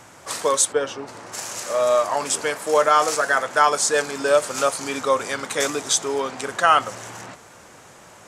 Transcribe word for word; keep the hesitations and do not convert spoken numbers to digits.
Plus special. Uh, I only spent four dollars. I got a dollar seventy left, enough for me to go to M and K liquor store and get a condom.